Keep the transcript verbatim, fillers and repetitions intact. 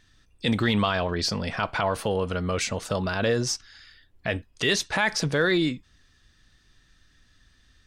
in Green Mile recently, how powerful of an emotional film that is. And this packs a very